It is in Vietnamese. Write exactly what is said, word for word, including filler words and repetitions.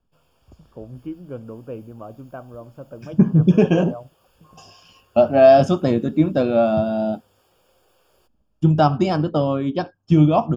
Cũng kiếm gần đủ tiền đi mở trung tâm rồi, sao từng mấy chục năm không? Thật ra số tiền tôi kiếm từ uh, trung tâm tiếng Anh của tôi chắc chưa góp được